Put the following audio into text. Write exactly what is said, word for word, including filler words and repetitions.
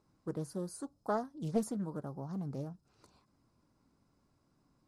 그래서 쑥과 이것을 먹으라고 하는데요.